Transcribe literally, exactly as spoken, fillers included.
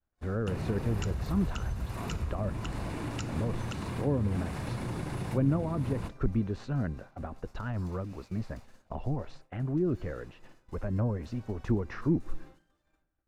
asserted that sometimes on dark, the most stormy nights, when no object could be discerned about the time Rugg was missing, a horse and wheel carriage, with a noise equal to a troop